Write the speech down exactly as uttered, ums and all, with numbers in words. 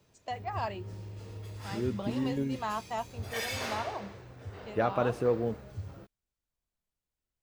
pegarem. Mas Meu banho Deus. mesmo de mar até a cintura não dá, não. Porque Já lá... apareceu algum